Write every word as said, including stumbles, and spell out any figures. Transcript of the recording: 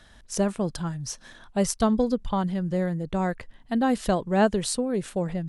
Several times I stumbled upon him there in the dark, and I felt rather sorry for him.